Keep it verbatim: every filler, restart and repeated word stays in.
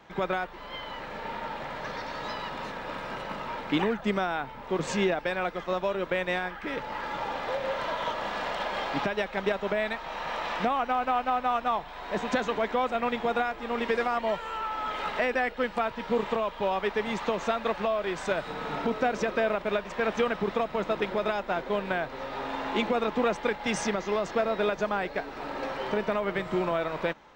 inquadrati. In ultima corsia, bene la Costa d'Avorio, bene anche l'Italia, ha cambiato bene. No, no, no, no, no, no, è successo qualcosa, non inquadrati, non li vedevamo. Ed ecco infatti purtroppo avete visto Sandro Floris buttarsi a terra per la disperazione, purtroppo è stata inquadrata con inquadratura strettissima sulla squadra della Giamaica. trentanove ventuno erano tempi.